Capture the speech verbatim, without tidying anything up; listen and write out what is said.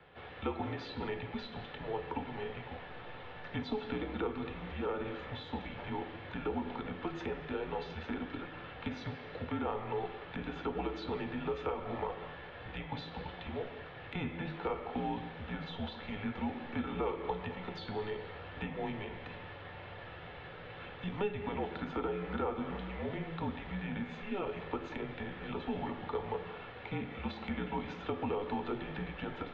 La connessione di quest'ultimo al proprio medico. Il software è in grado di inviare il flusso video della webcam del paziente ai nostri server che si occuperanno dell'estrapolazione della sagoma di quest'ultimo e del calcolo del suo scheletro per la quantificazione dei movimenti. Il medico inoltre sarà in grado in ogni momento di vedere sia il paziente nella sua webcam che lo scheletro estrapolato dall'intelligenza artificiale.